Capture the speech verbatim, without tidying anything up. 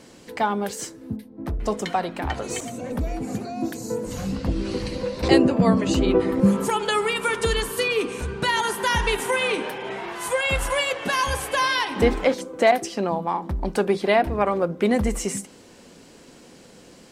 Kamers tot de barricades. En de war machine. From the river to the sea, Palestine be free! Free, free Palestine! Het heeft echt tijd genomen om te begrijpen waarom we binnen dit systeem